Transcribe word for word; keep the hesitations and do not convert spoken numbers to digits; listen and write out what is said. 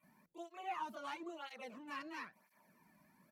กูไม่ได้เอาสไลด์มึงอะไรไปทั้งนั้นน่ะ